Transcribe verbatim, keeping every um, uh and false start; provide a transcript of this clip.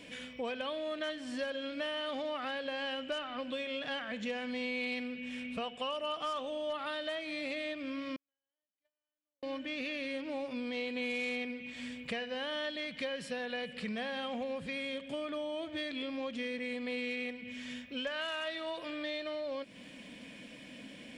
ولو نزلناه على بعض الأعجمين فقرأه عليهم به مؤمنين كذلك سلكناه في قلوب المجرمين لا يؤمنون